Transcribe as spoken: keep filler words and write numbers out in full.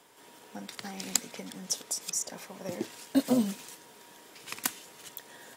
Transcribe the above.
I'm planning to get into some stuff over there.